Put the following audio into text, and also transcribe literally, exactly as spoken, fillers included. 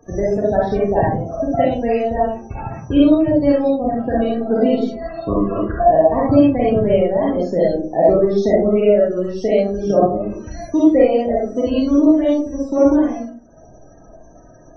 dessa faixa etária. setenta anos e nunca ter um comportamento de risco. Há quem tem pena, esse adolescente, mulher, adolescente, jovem, que é referido no momento de sua mãe.